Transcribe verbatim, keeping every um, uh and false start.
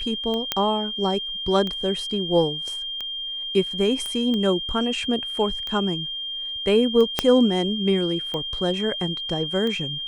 people are like bloodthirsty wolves. If they see no punishment forthcoming, they will kill men merely for pleasure and diversion.